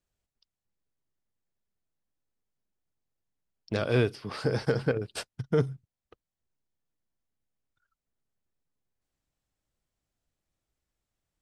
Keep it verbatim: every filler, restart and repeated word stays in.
Ya evet bu. Evet.